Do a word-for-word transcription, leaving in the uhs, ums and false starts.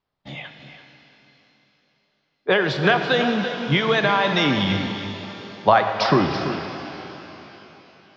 There's nothing you and I need like truth.